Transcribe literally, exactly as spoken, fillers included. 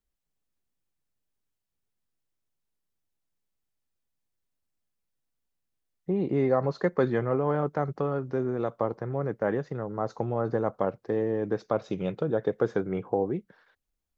Sí, y digamos que pues yo no lo veo tanto desde la parte monetaria, sino más como desde la parte de esparcimiento, ya que pues es mi hobby.